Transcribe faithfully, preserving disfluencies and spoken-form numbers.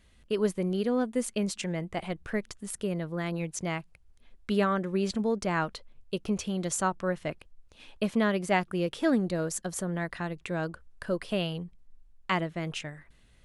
It was the needle of this instrument that had pricked the skin of Lanyard's neck. Beyond reasonable doubt, it contained a soporific, if not exactly a killing dose of some narcotic drug, cocaine, at a venture.